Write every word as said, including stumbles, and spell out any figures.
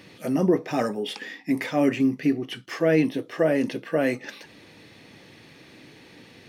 a number of parables encouraging people to pray and to pray and to pray.